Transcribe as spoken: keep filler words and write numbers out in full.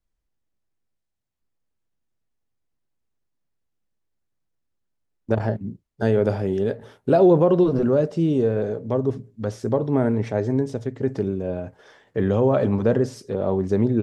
ده حقيقي. ايوه ده حقيقي. لا لا، وبرضه دلوقتي آه، برضه بس برضه ما مش عايزين ننسى فكره ال- اللي هو المدرس، آه، او الزميل